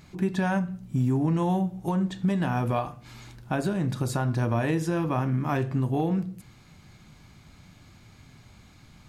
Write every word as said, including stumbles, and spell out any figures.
Jupiter, Juno und Minerva. Also interessanterweise war im alten Rom